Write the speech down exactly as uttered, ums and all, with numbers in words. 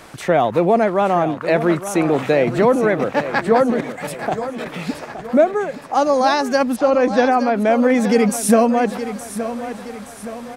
Trail, the one I run on every single day. Jordan River. Jordan River. Remember on the last episode I said how my memory is getting so much, getting so much, getting so much.